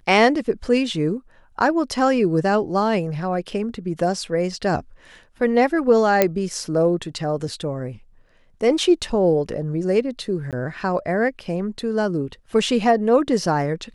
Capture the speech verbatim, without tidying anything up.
And if it please you, I will tell you without lying how I came to be thus raised up, for never will I be slow to tell the story." Then she told and related to her how Eric came to La Lutte, for she had no desire to